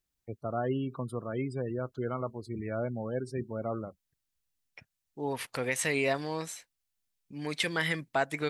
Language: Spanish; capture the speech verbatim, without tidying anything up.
estar ahí con sus raíces, ellas tuvieran la posibilidad de moverse y poder hablar. Uf, creo que seríamos mucho más empáticos